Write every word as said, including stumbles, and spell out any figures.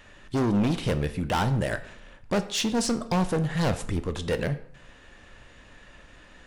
You'll meet him if you dine there, but she doesn't often have people to dinner.